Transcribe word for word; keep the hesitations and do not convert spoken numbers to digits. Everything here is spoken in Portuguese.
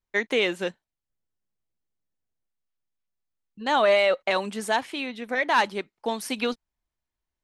Certeza. Não, é, é um desafio de verdade. Conseguiu